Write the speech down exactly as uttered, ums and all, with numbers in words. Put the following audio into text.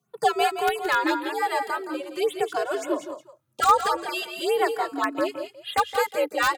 તમે કોઈ નાણાકીય રકમ નિર્દિષ્ટ કરો છો તો તમને એ રકમ માટે શક્ય તેટલા